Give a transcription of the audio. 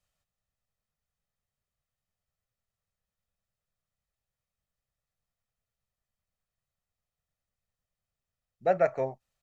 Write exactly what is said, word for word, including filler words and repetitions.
Bah d'accord.